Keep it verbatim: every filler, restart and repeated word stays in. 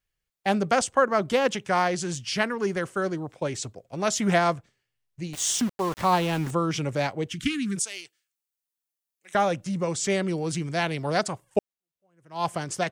And the best part about gadget guys is generally they're fairly replaceable, unless you have the super high-end version of that, which you can't even say a guy like Deebo Samuel is even that anymore. That's a focal point of an offense that